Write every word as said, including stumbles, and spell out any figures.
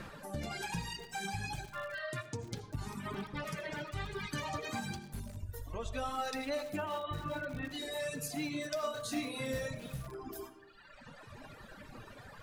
ڕۆژگارێکە بدێت چیرۆکی